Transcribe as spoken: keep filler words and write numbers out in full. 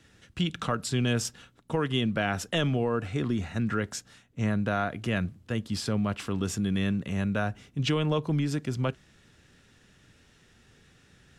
Pete Kartsounis, Corrigan Bass, M. Ward, Haley Hendricks. And uh, again, thank you so much for listening in and uh, enjoying local music as much.